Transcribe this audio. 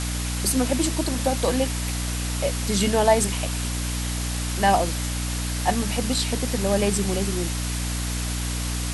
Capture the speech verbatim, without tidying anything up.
بس ما بحبش الكتب اللي بتقعد تقولك تجنرالايز الحاجه، ده قصدي. انا ما بحبش حته اللي هو لازم ولازم ولازم.